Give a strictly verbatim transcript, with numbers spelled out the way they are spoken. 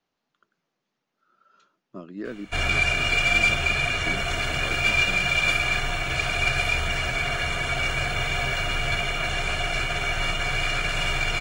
Maria liebt